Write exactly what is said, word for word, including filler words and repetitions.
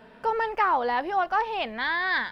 ก็มันเก่าแล้วพี่โอ๊ตก็เห็นน่ะ